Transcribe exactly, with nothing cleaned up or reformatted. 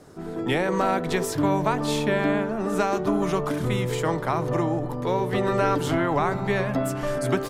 Nie ma gdzie schować się, za dużo krwi wsiąka w bruk, powinna w żyłach biec. Zbyt